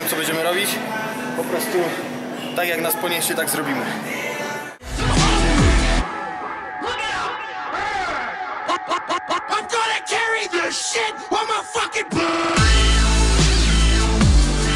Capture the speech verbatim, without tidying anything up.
Co będziemy robić? Po prostu tak jak nas poniesie, tak zrobimy.